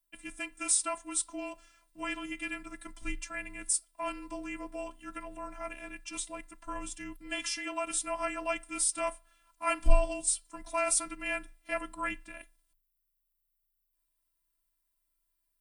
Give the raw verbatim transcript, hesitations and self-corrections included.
If you think this stuff was cool, wait till you get into the complete training. It's unbelievable. You're going to learn how to edit just like the pros do. Make sure you let us know how you like this stuff. I'm Paul Holtz from Class on Demand. Have a great day.